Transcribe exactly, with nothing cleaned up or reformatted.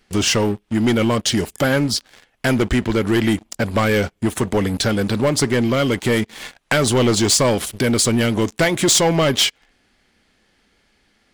the show. You mean a lot to your fans and the people that really admire your footballing talent. And once again, Lila K, as well as yourself, Dennis Onyango, thank you so much.